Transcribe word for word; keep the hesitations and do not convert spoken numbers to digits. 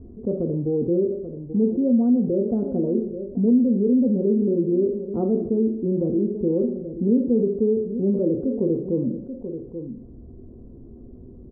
போது முக்கியமான டேட்டாக்களை முன்பு இருந்த நிலையிலேயே அவற்றை இந்த ரீஸ்டோர் மீட்டெடுத்து உங்களுக்கு கொடுக்கும்.